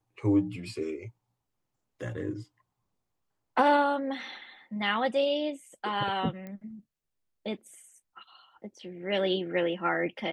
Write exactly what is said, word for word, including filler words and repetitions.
Who would you say that is? Um, nowadays, um, it's it's really, really hard